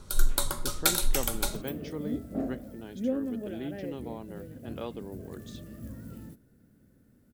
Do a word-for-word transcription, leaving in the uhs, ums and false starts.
The French government eventually recognized her with the Legion of Honor and other awards.